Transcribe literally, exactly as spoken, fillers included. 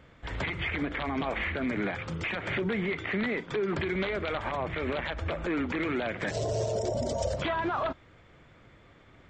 Hiç kimi tanımaq istəmirlər. Kasıbı yetimi öldürməyə belə hazırlar, hətta öldürürlər də. Canı o